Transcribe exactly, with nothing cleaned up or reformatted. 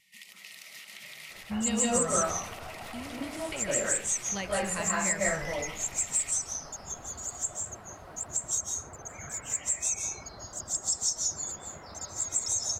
No, no girl, girl, even a fairy, likes like to have, have hair pulled.